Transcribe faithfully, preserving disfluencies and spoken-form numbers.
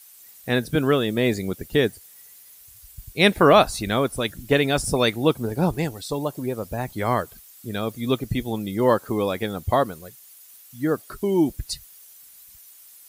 And it's been really amazing with the kids. And for us, you know, it's like getting us to like look and be like, oh man, we're so lucky we have a backyard. You know, if you look at people in New York who are like in an apartment, like you're cooped.